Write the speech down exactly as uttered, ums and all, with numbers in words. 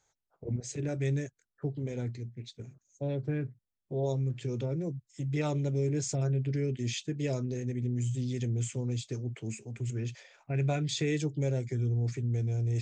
O mesela beni çok merak etmişti. Evet, evet. O anlatıyordu. Hani o bir anda böyle sahne duruyordu işte. Bir anda ne bileyim yüzde yirmi sonra işte otuz, otuz beş. Hani ben şeye çok merak ediyordum o filmini. Hani